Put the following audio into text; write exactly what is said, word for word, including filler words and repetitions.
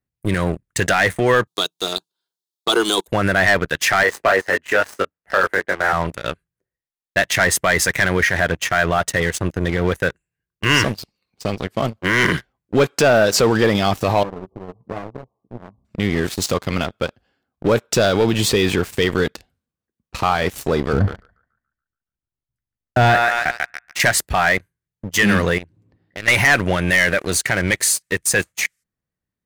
you know, to die for, but the buttermilk one that I had with the chai spice had just the perfect amount of that chai spice. I kind of wish I had a chai latte or something to go with it. Mm. Sounds, sounds like fun. Mm. What, uh, so we're getting off the holiday. New Year's is still coming up, but what, uh, what would you say is your favorite pie flavor? Uh, chess pie, generally. Mm. And they had one there that was kind of mixed. It says ch-